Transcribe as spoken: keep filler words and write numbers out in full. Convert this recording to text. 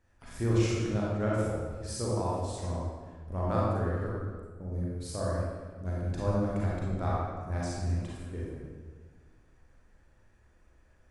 I feel shaken up dreadful. He's so awful strong. But I'm not very hurt. Only I'm sorry. And I've been telling my captain about it and asking him to forgive me.